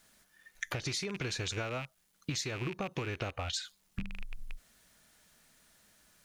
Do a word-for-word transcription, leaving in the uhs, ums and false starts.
casi siempre sesgada y se agrupa por etapas.